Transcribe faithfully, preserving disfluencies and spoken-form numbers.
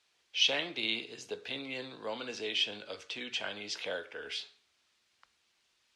Shangdi is the pinyin romanization of two Chinese characters.